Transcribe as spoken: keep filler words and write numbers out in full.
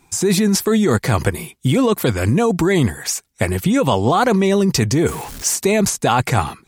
Decisions for your company. You look for the no-brainers. And if you have a lot of mailing to do, Stamps dot com